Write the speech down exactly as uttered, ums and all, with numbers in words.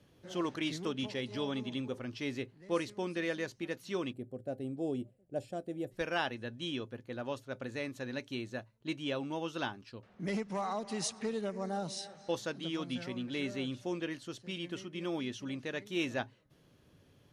Solo Cristo, dice ai giovani di lingua francese, può rispondere alle aspirazioni che portate in voi. Lasciatevi afferrare da Dio perché la vostra presenza nella Chiesa le dia un nuovo slancio. Possa Dio, dice in inglese, infondere il suo spirito su di noi e sull'intera Chiesa